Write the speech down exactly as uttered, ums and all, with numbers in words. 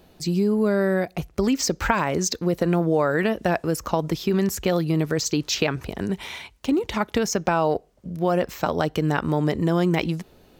You were, I believe, surprised with an award that was called the Human Scale University Champion. Can you talk to us about what it felt like in that moment, knowing that you've